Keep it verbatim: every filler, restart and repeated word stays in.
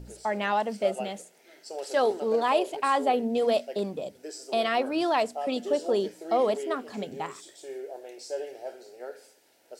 are now out of business. So life as I knew it ended. And I realized pretty quickly, oh, it's not coming back.